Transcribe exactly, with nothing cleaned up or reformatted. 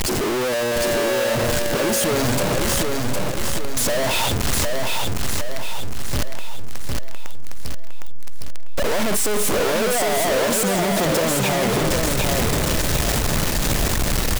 ورئيس صلاح صلاح واحد صفر واحد صفر أصلا ممكن تعمل حاجة